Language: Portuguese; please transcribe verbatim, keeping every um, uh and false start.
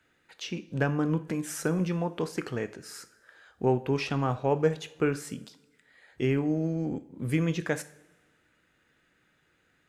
Arte da manutenção de motocicletas. O autor chama Robert Pirsig. Eu vi uma indicação